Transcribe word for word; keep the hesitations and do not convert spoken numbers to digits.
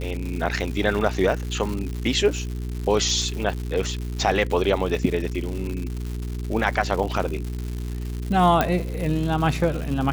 en Argentina en una ciudad? ¿Son pisos o es una es chalet, podríamos decir? Es decir, un, una casa con jardín. No, en la mayor, en la